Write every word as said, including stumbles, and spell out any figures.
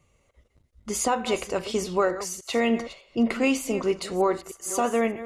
The subject of his works turned increasingly towards Southern